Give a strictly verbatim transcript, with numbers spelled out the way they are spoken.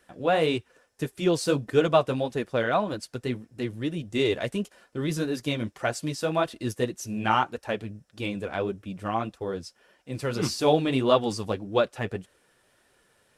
way to feel so good about the multiplayer elements, but they they really did. I think the reason that this game impressed me so much is that it's not the type of game that I would be drawn towards in terms of so many levels of like what type of